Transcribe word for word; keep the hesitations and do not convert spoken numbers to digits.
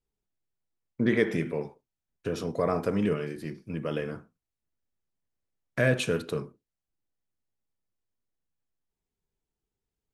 Di che tipo? Ce ne sono quaranta milioni di, tip- di balene. Eh, certo.